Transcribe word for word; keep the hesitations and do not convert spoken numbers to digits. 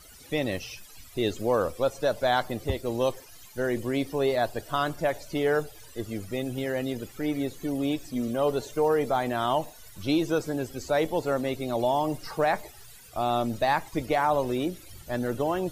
finish his work. Let's step back and take a look very briefly at the context here. If you've been here any of the previous two weeks, you know the story by now. Jesus and his disciples are making a long trek um, back to Galilee, and they're going